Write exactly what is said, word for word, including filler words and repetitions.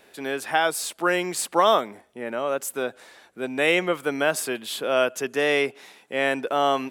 question is, has spring sprung? You know, that's the the name of the message uh, today. And um,